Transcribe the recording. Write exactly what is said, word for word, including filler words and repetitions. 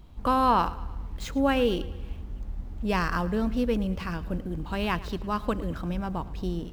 ก็ช่วยอย่าเอาเรื่องพี่ไปนินทาคนอื่นเพราะอย่าคิดว่าคนอื่นเขาไม่มาบอกพี่